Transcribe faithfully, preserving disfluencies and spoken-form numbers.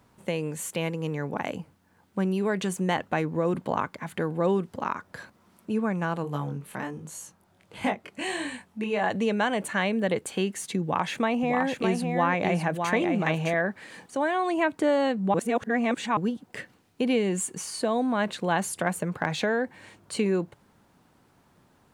things standing in your way, when you are just met by roadblock after roadblock, you are not alone, friends. Heck, the uh, the amount of time that it takes to wash my hair wash my is hair why is I have why trained I have my hair, so I only have to wash the hair a week. It is so much less stress and pressure to